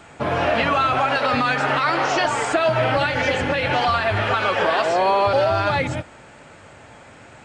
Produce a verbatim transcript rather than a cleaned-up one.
You are one of the most anxious, self-righteous people I have come across. Oh, no. Always